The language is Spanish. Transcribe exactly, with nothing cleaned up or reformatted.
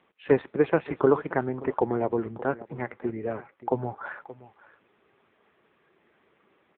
se expresa psicológicamente como la voluntad en actividad, como, como